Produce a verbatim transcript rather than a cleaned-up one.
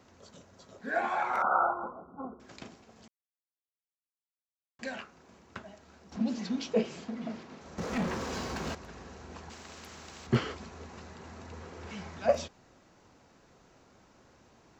Muss ich zusprechen? Gleich.